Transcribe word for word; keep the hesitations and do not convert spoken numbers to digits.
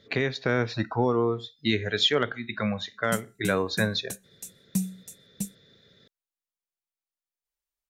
orquestas y coros y ejerció la crítica musical y la docencia.